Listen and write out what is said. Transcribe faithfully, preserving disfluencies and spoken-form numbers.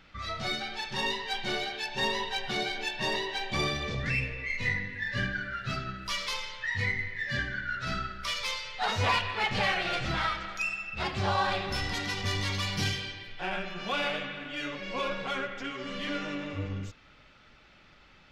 And when you put her to use,